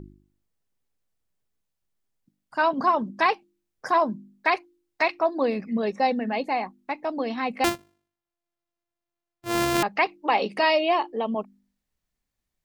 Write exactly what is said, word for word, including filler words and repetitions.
Không, không, cách không, cách cách có mười mười cây, mười mấy cây à? Cách có mười hai cây. Và cách bảy cây á là một